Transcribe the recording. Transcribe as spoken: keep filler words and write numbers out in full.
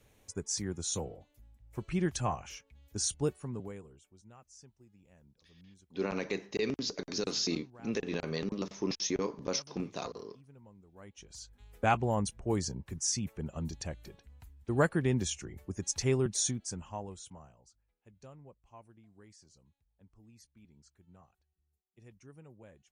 that sear the soul. For Peter Tosh, the split from the Wailers was not simply the end of a musical. Durant aquest temps exercí interinament la funció vescomtal. Even among the righteous, Babylon's poison could seep in undetected. The record industry, with its tailored suits and hollow smiles, had done what poverty, racism, and police beatings could not. It had driven a wedge